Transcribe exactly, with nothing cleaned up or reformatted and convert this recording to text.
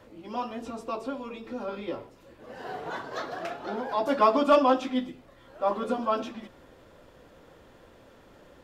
Հիմա նենց հստացել, որ ինքը հղի է։ Ապե գագոձան բան չգիտի, գագոձան բան չգիտի։